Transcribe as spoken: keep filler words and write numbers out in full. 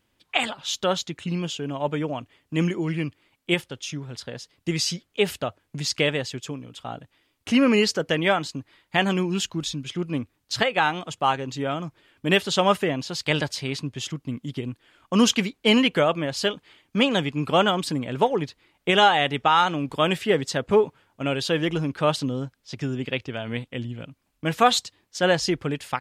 allerstørste klimasynder op af jorden, nemlig olien, efter tyve halvtreds. Det vil sige efter, vi skal være C O to neutrale. Klimaminister Dan Jørgensen, han har nu udskudt sin beslutning tre gange og sparket den til hjørnet. Men efter sommerferien, så skal der tages en beslutning igen. Og nu skal vi endelig gøre op med os selv. Mener vi den grønne omstilling alvorligt, eller er det bare nogle grønne fjer, vi tager på, og når det så i virkeligheden koster noget, så gider vi ikke rigtig være med alligevel. Men først, så lad os se på lidt fakta.